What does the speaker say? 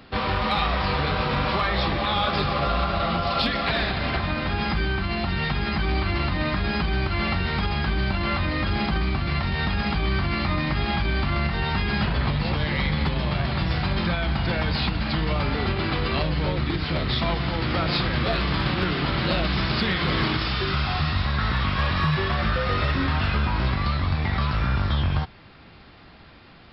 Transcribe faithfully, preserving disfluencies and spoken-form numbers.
欢迎许阿子 G M。